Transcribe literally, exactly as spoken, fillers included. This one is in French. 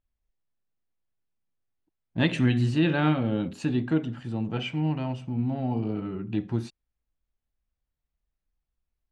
Mec, je me disais là, euh, tu sais, l'école, ils présentent vachement là en ce moment euh, des possibilités.